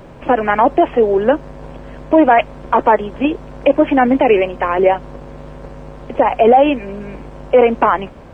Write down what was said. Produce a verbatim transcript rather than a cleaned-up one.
fare una notte a Seoul, poi vai a Parigi e poi finalmente arriva in Italia. Cioè, e lei mh, era in panico.